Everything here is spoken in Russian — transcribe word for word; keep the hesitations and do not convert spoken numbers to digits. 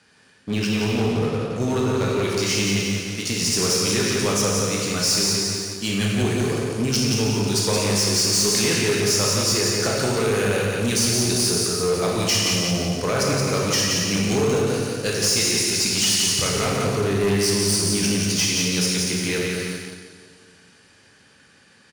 Нижнего Новгорода, города, который в течение пятидесяти восьми лет в двадцатом веке носил имя Горького. Нижний Новгород исполняется восемьсот лет, и это событие, которое не сводится к обычному празднику, к обычному дню города. Это серия стратегических программ, которые реализуются в Нижнем в течение нескольких лет.